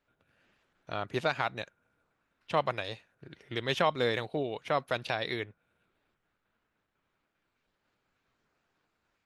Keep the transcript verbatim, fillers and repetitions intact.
อ่าพิซซ่าฮัทเนี่ยชอบอันไหนหรือไม่ชอบเลยทั้งคู่ชอบแฟรนไชส์อื่น